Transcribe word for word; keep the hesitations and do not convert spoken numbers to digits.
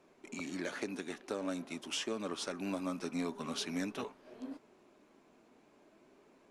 ¿Y la gente que está en la institución o los alumnos no han tenido conocimiento?